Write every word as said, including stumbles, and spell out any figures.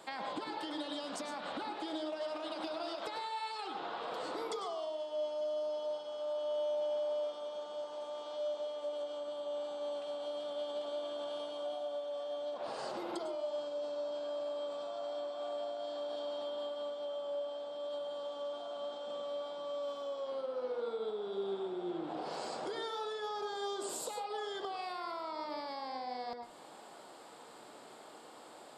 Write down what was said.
Y aquí viene Alianza, la tiene Brian Reina, que la está.